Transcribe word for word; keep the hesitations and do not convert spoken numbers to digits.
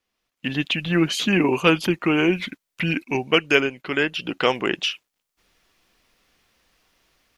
Il étudie aussi au Ramsay College puis au Magdalen College de Cambridge.